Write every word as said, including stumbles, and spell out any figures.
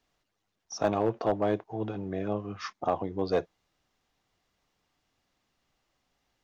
Seine Hauptarbeit wurde in mehrere Sprachen übersetzt.